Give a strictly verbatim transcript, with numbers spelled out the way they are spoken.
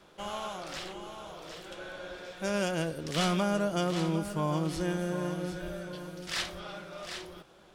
القمر أبو فازل